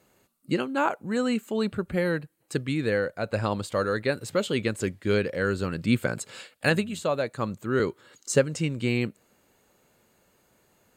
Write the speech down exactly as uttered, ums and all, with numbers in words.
you know, not really fully prepared to be there at the helm of starter again, especially against a good Arizona defense. And I think you saw that come through. seventeen game